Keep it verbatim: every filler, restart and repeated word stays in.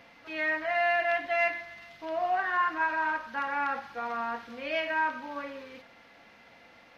Jelöltek, hol maradt darabkat, még a bújt.